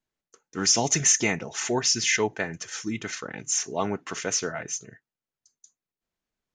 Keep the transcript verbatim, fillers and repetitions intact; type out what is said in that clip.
The resulting scandal forces Chopin to flee to France along with Professor Eisner.